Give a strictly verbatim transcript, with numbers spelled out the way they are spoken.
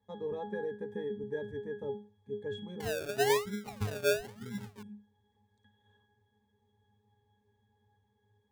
दोहराते रहते थे विद्यार्थी थे तब कि कश्मीर में